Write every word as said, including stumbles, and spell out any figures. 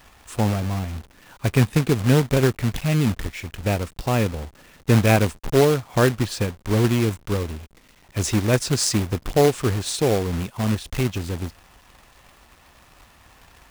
for my mind. I can think of no better companion picture to that of Pliable than that of poor, hard-beset Brodie of Brodie, as he lets us see the pull for his soul in the honest pages of his